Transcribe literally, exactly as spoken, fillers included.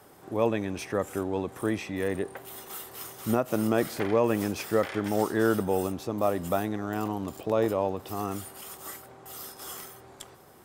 welding instructor will appreciate it. Nothing makes a welding instructor more irritable than somebody banging around on the plate all the time.